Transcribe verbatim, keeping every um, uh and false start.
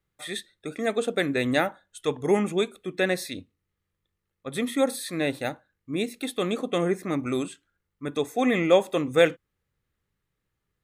το χίλια εννιακόσια πενήντα εννιά στο Brunswick του Tennessee. Ο Jim Stewart στη συνέχεια μοιήθηκε στον ήχο των Rhythm and Blues με το Fall in Love των Velvet